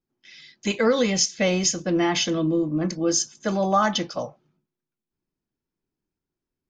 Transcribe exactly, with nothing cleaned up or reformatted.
The earliest phase of the national movement was philological.